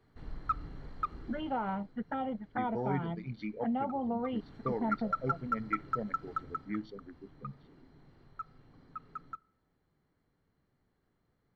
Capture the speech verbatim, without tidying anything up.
Levi decided to try Devoid to find of easy a noble Lorite to become principal. Open-ended chronicles of abuse and resistance.